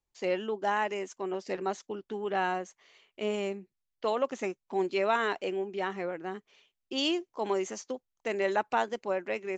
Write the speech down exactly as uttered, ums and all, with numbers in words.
conocer lugares, conocer más culturas, eh, todo lo que se conlleva en un viaje, ¿verdad? Y como dices tú, tener la paz de poder regresar